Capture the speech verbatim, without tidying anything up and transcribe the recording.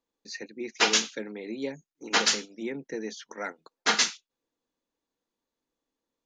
el servicio de enfermería independiente de su rango.